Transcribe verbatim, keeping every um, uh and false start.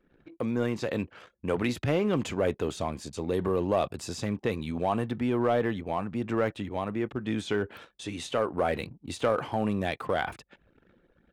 a million and nobody's paying them to write those songs. It's a labor of love. It's the same thing. You wanted to be a writer, you want to be a director, you want to be a producer, so you start writing, you start honing that craft.